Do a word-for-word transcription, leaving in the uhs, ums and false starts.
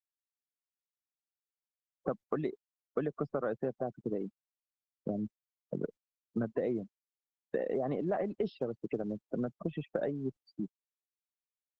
طب قُل لي قُل لي القصة الرئيسية بتاعته كده إيه؟ يعني مبدئيًا، يعني لأ القشرة بس كده ما ت ما تخشش في أي تفاصيل.